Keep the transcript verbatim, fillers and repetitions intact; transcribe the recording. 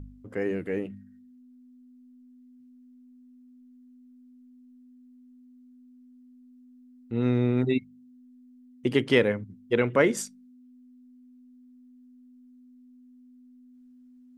Ok, ok. Mm, ¿y, y qué quiere? ¿Quiere un país?